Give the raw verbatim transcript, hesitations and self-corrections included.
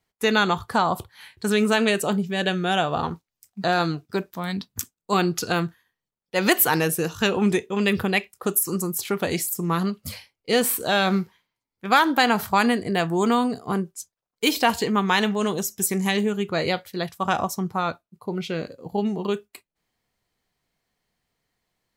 den er noch kauft. Deswegen sagen wir jetzt auch nicht, wer der Mörder war. Ähm, Good point. Und ähm, der Witz an der Sache, um, de, um den Connect kurz zu unseren Stripper-Ichs zu machen, ist, ähm, wir waren bei einer Freundin in der Wohnung und ich dachte immer, meine Wohnung ist ein bisschen hellhörig, weil ihr habt vielleicht vorher auch so ein paar komische Rumrück